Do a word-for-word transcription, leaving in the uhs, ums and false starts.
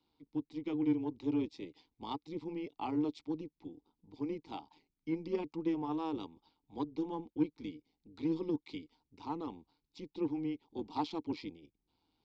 পত্রিকাগুলির মধ্যে রয়েছে মাতৃভূমি আর্লচপদিপ্পু, Vanitha, India today Malayalam, Madhyamam weekly, গৃহলক্ষ্মী, ধানাম, চিত্রভূমি ও ভাষাপোষিনী।